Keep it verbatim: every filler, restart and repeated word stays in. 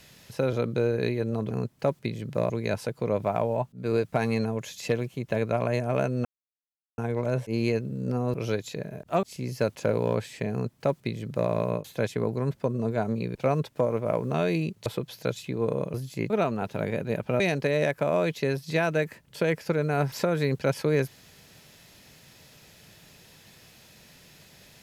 żeby jedno topić, bo drugie asekurowało. Były panie nauczycielki i tak dalej, ale nagle jedno życie. I zaczęło się topić, bo straciło grunt pod nogami, prąd porwał, no i osób straciło z dzieci. Ogromna tragedia. To ja jako ojciec, dziadek, człowiek, który na co dzień pracuje